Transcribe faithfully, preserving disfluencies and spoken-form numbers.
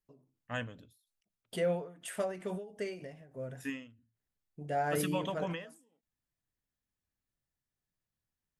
Ai, meu Deus. Que eu te falei que eu voltei, né, agora. Sim. Você Daí eu voltou falei, começo?